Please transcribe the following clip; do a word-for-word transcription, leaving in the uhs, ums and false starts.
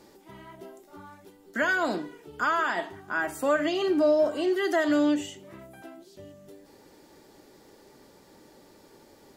Brown. R. R for rainbow. Indradhanush.